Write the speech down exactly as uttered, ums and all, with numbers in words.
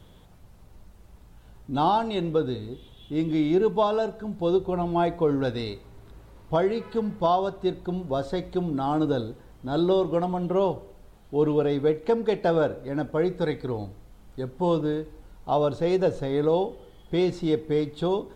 நான் என்பது இங்கு இருபாலர்க்கும் பொதுக்குணமாய்க் கொள்வதே. பழிக்கும் பாவத்திற்கும் வசைக்கும் நாணுதல் நல்லோர் குணமன்றோ? ஒருவரை வெட்கம் கெட்டவர் என பழித்துரைக்கிறோம். எப்போது? அவர் செய்த செயலோ பேசிய பேச்சோ